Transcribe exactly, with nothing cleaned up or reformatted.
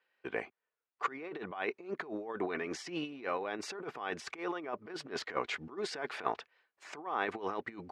today. Created by Inc award-winning C E O and certified scaling-up business coach Bruce Eckfeldt, Thrive will help you